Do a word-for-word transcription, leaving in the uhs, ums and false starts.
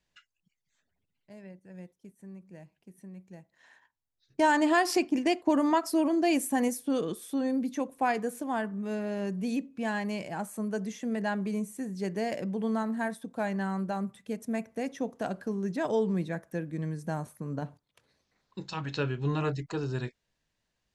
Evet, evet, kesinlikle, kesinlikle. Yani her şekilde korunmak zorundayız. Hani su, suyun birçok faydası var e, deyip yani aslında düşünmeden bilinçsizce de bulunan her su kaynağından tüketmek de çok da akıllıca olmayacaktır günümüzde aslında. Tabii tabii bunlara dikkat ederek